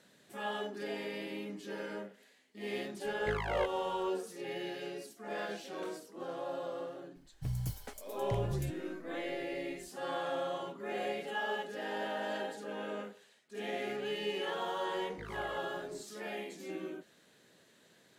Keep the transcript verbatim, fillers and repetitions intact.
from danger, interposed his precious blood. Oh, to grace, how great a debtor daily I'm constrained to